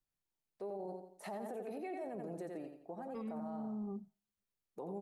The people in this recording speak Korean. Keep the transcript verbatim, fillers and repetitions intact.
또 자연스럽게 해결되는 문제도 있고 하니까 음, 너무